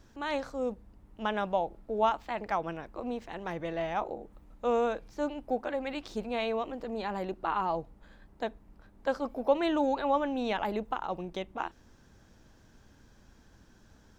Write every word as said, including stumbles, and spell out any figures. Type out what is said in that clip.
ไม่คือมันอะบอกกูว่าแฟนเก่ามันอะก็มีแฟนใหม่ไปแล้วเออซึ่งกูก็เลยไม่ได้คิดไงว่ามันจะมีอะไรหรือเปล่าแต่แต่คือกูก็ไม่รู้ไงว่ามันมีอะไรหรือเปล่ามึงเก็ตปะ